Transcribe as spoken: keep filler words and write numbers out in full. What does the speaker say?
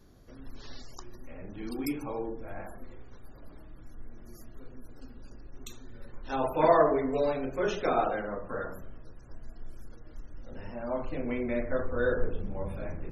And do we hold back? How far are we willing to push God in our prayer? And how can we make our prayers more effective?